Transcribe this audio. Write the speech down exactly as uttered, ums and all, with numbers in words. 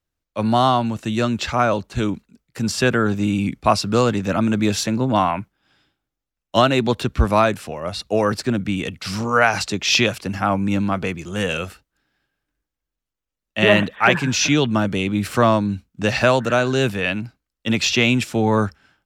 a mom with a young child to consider the possibility that I'm going to be a single mom, unable to provide for us, or it's going to be a drastic shift in how me and my baby live. And yeah. I can shield my baby from the hell that I live in in exchange for